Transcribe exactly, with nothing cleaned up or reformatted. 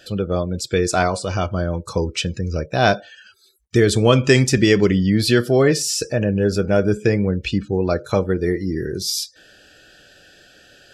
development space. I also have my own coach and things like that. There's one thing to be able to use your voice, and then there's another thing when people like cover their ears.